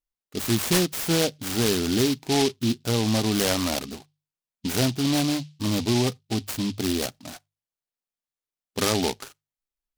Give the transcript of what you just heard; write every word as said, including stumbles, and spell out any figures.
Посвящается Джею Лейку и Элмару Леонарду. Джентльмены, мне было очень приятно. Пролог.